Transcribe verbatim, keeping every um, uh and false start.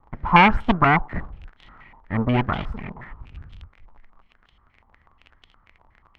pass the buck and be a bystander.